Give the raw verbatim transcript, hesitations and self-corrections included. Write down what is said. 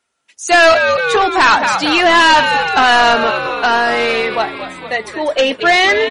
So, tool pouch. Do you have um a what? The tool apron?